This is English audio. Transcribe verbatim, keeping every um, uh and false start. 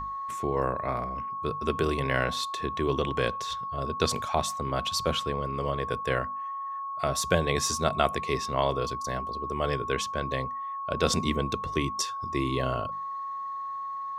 for uh, b- the billionaires to do a little bit uh, that doesn't cost them much, especially when the money that they're uh, spending, this is not, not the case in all of those examples, but the money that they're spending uh, doesn't even deplete the uh,